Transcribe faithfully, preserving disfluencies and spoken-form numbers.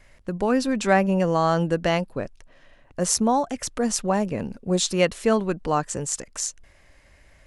The boys were dragging along the banquet a small express wagon which they had filled with blocks and sticks.